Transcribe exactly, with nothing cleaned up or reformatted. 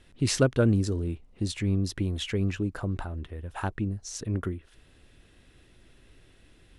He slept uneasily, his dreams being strangely compounded of happiness and grief.